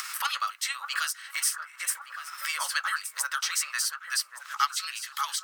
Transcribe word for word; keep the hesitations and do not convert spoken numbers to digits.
funny about it too, because it's it's the ultimate irony is that they're chasing this this opportunity to post